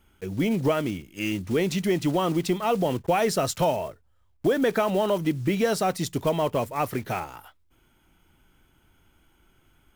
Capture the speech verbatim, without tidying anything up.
win Grammy in twenty twenty-one with him album Twice as Tall, wey make him one of the biggest artists to come out of Africa.